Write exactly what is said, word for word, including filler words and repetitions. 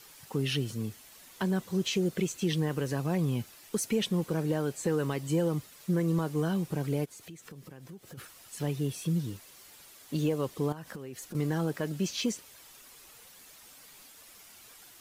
такой жизни. Она получила престижное образование, успешно управляла целым отделом, но не могла управлять списком продуктов своей семьи. Ева плакала и вспоминала, как бесчисленно